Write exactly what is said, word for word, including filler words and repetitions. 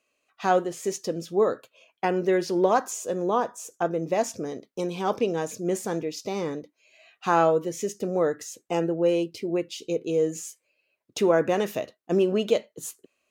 how the systems work. And there's lots and lots of investment in helping us misunderstand how the system works and the way to which it is to our benefit. I mean, we get